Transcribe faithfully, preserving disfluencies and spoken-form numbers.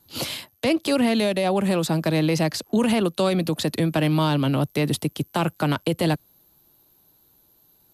Penkkiurheilijoiden ja urheilusankarien lisäksi urheilutoimitukset ympäri maailman ovat tietystikin tarkkana etelä